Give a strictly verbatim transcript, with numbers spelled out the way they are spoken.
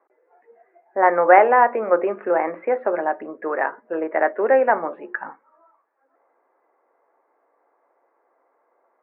La novel·la ha tingut influència sobre la pintura, la literatura i la música.